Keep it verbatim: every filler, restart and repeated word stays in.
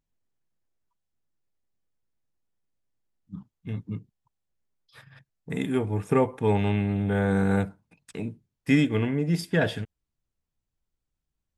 Mm, mm. E io purtroppo non... eh, ti dico, non mi dispiace.